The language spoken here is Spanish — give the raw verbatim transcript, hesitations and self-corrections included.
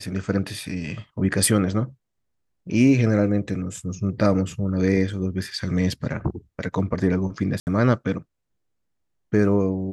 en diferentes eh, ubicaciones, ¿no? Y generalmente nos, nos juntamos una vez o dos veces al mes para, para compartir algún fin de semana, pero, pero